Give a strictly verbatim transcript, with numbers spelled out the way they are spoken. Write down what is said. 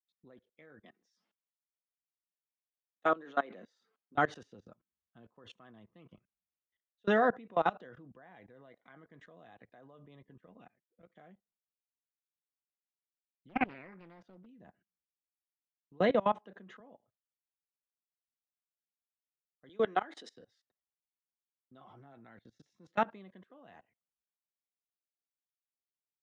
like arrogance, foundersitis, narcissism, and of course, finite thinking. So there are people out there who brag. They're like, I'm a control addict. I love being a control addict. Okay. Yeah, an arrogant S O B then. Lay off the control. Are you a narcissist? No, I'm not a narcissist. Stop being a control addict.